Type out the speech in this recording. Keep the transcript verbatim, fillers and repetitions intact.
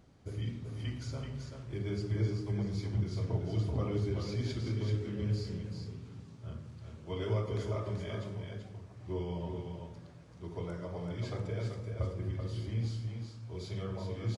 fixa e despesas do município de Santo Augusto para o exercício de dois mil e vinte e cinco. Vou ler o atestado médico do, do colega Maurício, atesta para devidos fins, o senhor Maurício